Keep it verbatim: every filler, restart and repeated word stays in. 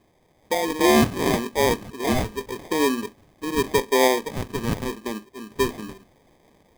By the meantime, Oakes assumed leadership roles after her husband's imprisonment.